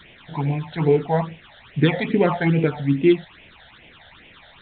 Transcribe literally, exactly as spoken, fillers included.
Comment ça va quoi? Dès que tu vas faire une autre activité,